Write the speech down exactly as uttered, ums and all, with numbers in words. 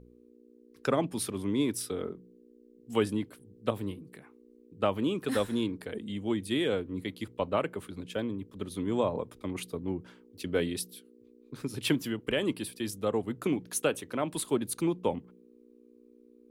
Крампус, разумеется, возник давненько. Давненько-давненько. И его идея никаких подарков изначально не подразумевала, потому что, ну, у тебя есть... Зачем тебе пряник, если у тебя есть здоровый кнут? Кстати, Крампус ходит с кнутом.